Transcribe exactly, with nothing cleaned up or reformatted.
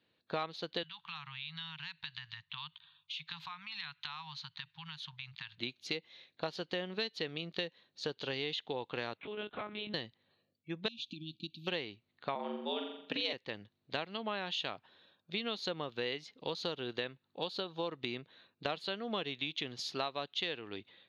că am să te duc la ruină repede de tot și că familia ta o să te pună sub interdicție ca să te învețe minte să trăiești cu o creatură ca mine. Iubește-mă cât vrei, ca un bun prieten, dar numai așa. Vino să mă vezi, o să râdem, o să vorbim, dar să nu mă ridici în slava cerului